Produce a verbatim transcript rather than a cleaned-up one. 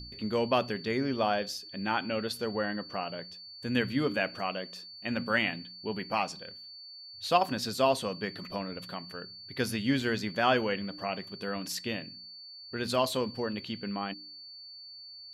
they can go about their daily lives and not notice they're wearing a product, then their view of that product and the brand will be positive. Softness is also a big component of comfort because the user is evaluating the product with their own skin, but it's also important to keep in mind